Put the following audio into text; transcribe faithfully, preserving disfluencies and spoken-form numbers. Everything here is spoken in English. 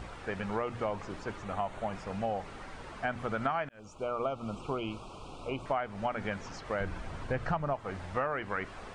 They've been road dogs of six and a half points or more. And for the Niners, they're eleven and three, eight five and one against the spread. They're coming off a very, very